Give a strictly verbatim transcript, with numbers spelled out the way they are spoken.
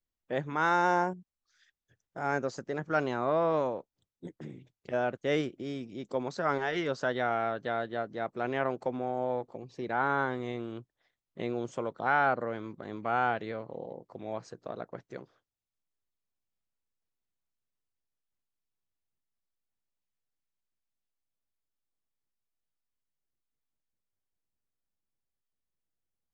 Es más, ah, entonces tienes planeado quedarte ahí. ¿Y, y cómo se van ahí? O sea, ya, ya, ya, ya planearon cómo, cómo se irán en, en un solo carro, en, en varios, o cómo va a ser toda la cuestión.